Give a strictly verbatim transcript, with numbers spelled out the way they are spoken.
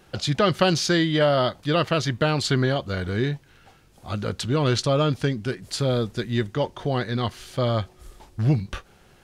So you don't fancy uh, you don't fancy bouncing me up there, do you? I, uh, to be honest, I don't think that uh, that you've got quite enough uh, whoomp